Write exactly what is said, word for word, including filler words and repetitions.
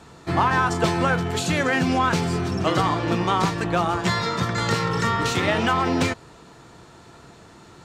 I asked a bloke for shearing once along with Martha Guy. Shearing on you.